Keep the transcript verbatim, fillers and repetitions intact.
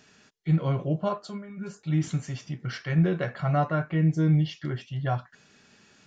In Europa zumindest ließen sich die Bestände der Kanadagänse nicht durch die Jagd